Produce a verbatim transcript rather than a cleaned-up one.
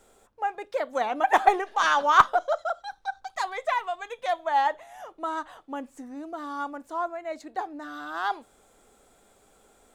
มันไปเก็บแหวนมาได้หรือเปล่าวะแต่ไม่ใช่มันไม่ได้เก็บแหวนมามันซื้อมามันซ่อนไว้ในชุดดำน้ำ